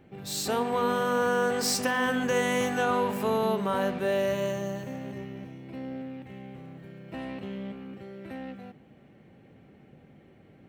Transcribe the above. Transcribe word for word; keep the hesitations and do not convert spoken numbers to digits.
Someone standing over my bed.